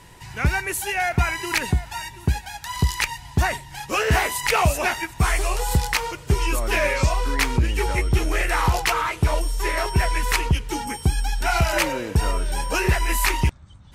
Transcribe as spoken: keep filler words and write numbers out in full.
Now let me see everybody do this. Hey, let's go. Snap your fingers, do your step. You can do it all by yourself. Let me see you do it. Let me see you.